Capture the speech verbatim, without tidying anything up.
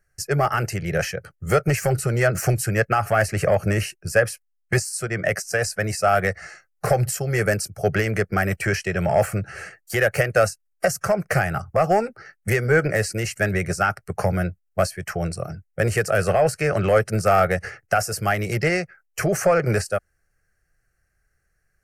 ist immer Anti-Leadership. Wird nicht funktionieren, funktioniert nachweislich auch nicht. Selbst bis zu dem Exzess, wenn ich sage, komm zu mir, wenn es ein Problem gibt, meine Tür steht immer offen. Jeder kennt das. Es kommt keiner. Warum? Wir mögen es nicht, wenn wir gesagt bekommen, was wir tun sollen. Wenn ich jetzt also rausgehe und Leuten sage, das ist meine Idee, tu Folgendes da.